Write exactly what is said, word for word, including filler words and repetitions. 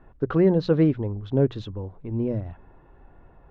The clearness of evening was noticeable in the air.